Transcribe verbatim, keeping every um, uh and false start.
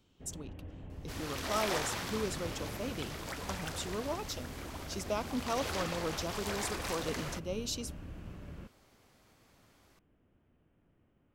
next week. If your reply is, "Who is Rachel Faby?" perhaps you were watching. She's back from California where Jeopardy is recorded, and today she's